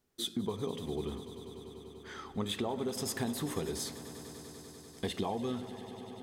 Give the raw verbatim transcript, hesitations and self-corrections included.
überhört wurde. Und ich glaube, dass das kein Zufall ist. Ich glaube,